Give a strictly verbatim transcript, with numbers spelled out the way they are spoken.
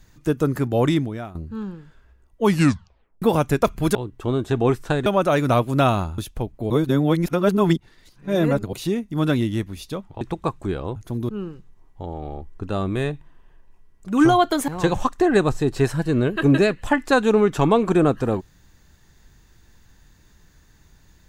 됐던 그 머리 모양. 음. 어 이게 거 같아. 딱 보자. 어, 저는 제 머리 스타일이 맞아. 아 이거 나구나 싶었고. 내용이 나가는 놈이. 네, 맞아. 혹시 임 원장 얘기해 보시죠. 어, 똑같고요. 정도. 음. 어 그다음에 놀라웠던 사진. 제가 확대를 해봤어요 제 사진을. 근데 팔자주름을 저만 그려놨더라고.